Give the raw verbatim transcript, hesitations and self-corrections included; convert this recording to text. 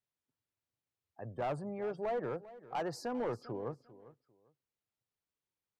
A dozen years later, I had a similar tour,